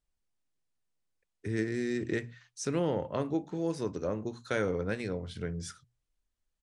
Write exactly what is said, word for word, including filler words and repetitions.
えー、え、その暗黒放送とか暗黒会話は何が面白いんですか？